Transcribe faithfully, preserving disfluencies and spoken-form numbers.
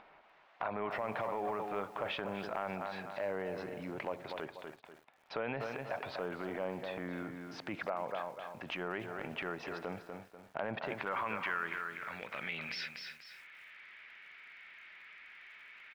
and we will try and cover all of the questions and areas that you would like us to. So in this episode, we're going to speak about the jury and the jury system, and in particular a hung jury and what that means.